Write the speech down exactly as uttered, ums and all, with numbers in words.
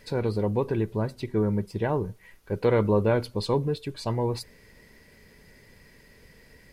Разработали пластиковые материалы, которые обладают способностью к самовосстановлению.